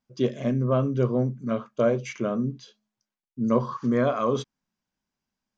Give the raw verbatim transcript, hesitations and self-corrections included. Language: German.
die Einwanderung nach Deutschland noch mehr aus